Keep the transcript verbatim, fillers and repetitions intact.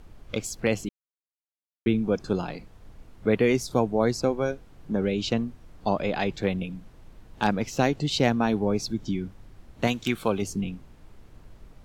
expressing, bring word to life. Whether it's for voiceover, narration, or A I training, I'm excited to share my voice with you. Thank you for listening.